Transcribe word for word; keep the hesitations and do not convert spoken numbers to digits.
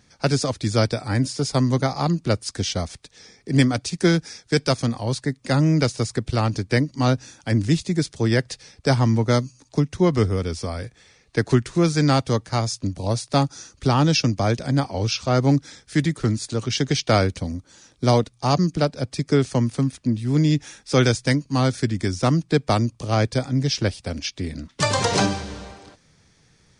hat es auf die Seite eins des Hamburger Abendblatts geschafft. In dem Artikel wird davon ausgegangen, dass das geplante Denkmal ein wichtiges Projekt der Hamburger Kulturbehörde sei. Der Kultursenator Carsten Broster plane schon bald eine Ausschreibung für die künstlerische Gestaltung. Laut Abendblattartikel vom fünften Juni soll das Denkmal für die gesamte Bandbreite an Geschlechtern stehen.